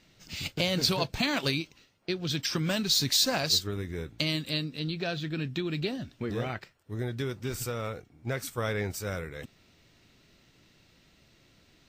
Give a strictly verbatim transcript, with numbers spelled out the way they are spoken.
And so apparently it was a tremendous success. It was really good. And and, and you guys are going to do it again. We yeah. rock. We're going to do it this uh, next Friday and Saturday.